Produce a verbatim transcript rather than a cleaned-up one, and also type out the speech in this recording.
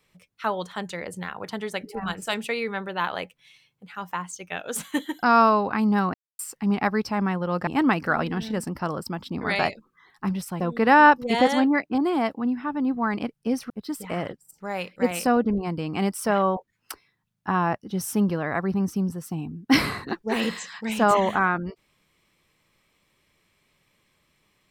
how old Hunter is now, which Hunter's like two yes. months. So I'm sure you remember that, like, and how fast it goes. Oh, I know. It's, I mean, every time my little guy and my girl, you know, mm-hmm. she doesn't cuddle as much anymore, right. but I'm just like, soak it up yeah. because when you're in it, when you have a newborn, it is, it just yeah. is. Right, right. It's so demanding and it's so uh, just singular. Everything seems the same. Right, right. So, um,